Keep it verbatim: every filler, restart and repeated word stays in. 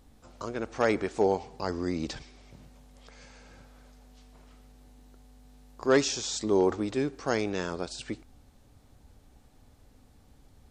I'm going to pray before I read. Gracious Lord, we do pray now that as we